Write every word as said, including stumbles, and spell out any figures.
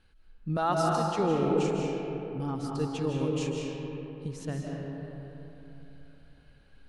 Master George, Master George, he said.